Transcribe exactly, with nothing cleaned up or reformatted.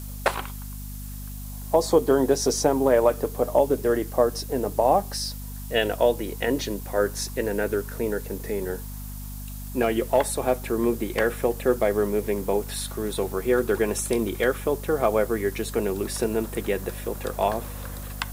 Also, during this assembly, I like to put all the dirty parts in a box and all the engine parts in another cleaner container. Now you also have to remove the air filter by removing both screws over here. They're going to stain the air filter, however you're just going to loosen them to get the filter off.